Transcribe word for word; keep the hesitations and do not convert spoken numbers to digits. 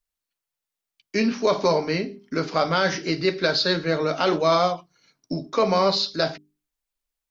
Une fois formé, le fromage est déplacé vers le hâloir où commence la finition.